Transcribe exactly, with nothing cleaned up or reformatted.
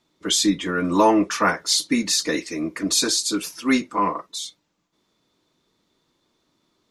The procedure in long-track speed skating consists of three parts.